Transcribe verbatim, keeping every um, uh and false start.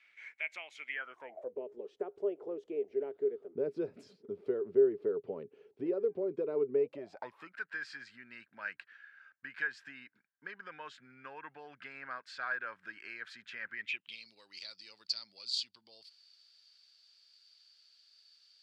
That's also the other thing for Buffalo. Stop playing close games. You're not good at them. That's, that's a fair, very fair point. The other point that I would make is I think that this is unique, Mike, because the maybe the most notable game outside of the A F C Championship game where we had the overtime was Super Bowl